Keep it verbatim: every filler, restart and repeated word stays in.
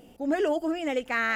กูไม่รู้กูไม่มีนาฬิกา